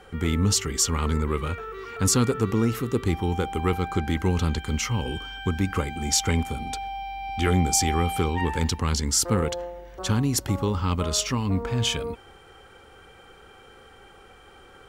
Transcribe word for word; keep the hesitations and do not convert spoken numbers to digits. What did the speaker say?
be mystery surrounding the river, and so that the belief of the people that the river could be brought under control would be greatly strengthened. During this era filled with enterprising spirit, Chinese people harbored a strong passion